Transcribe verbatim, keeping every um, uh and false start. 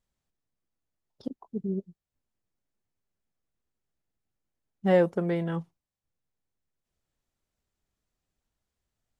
Que curioso. É, eu também não.